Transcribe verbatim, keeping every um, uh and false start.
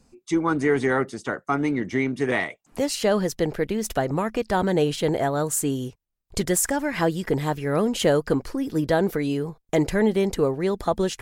two one zero zero to start funding your dream today. This show has been produced by Market Domination, L L C. To discover how you can have your own show completely done for you and turn it into a real published